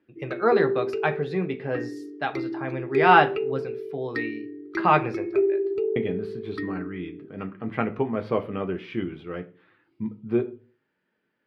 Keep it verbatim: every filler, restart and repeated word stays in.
In the earlier books, I presume because that was a time when Riyadh wasn't fully cognizant of it. Again, this is just my read, and I'm I'm trying to put myself in others' shoes, right? The